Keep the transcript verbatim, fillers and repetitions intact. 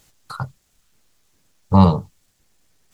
かうん。